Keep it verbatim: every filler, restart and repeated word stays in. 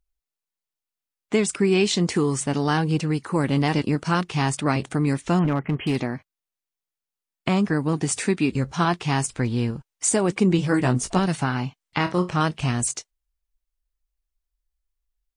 There's creation tools that allow you to record and edit your podcast right from your phone or computer. Anchor will distribute your podcast for you, so it can be heard on Spotify, Apple Podcast,